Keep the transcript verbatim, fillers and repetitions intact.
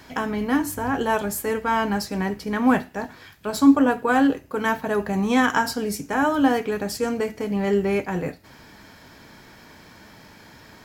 amenaza la Reserva Nacional China Muerta, razón por la cual CONAF Araucanía ha solicitado la declaración de este nivel de alerta.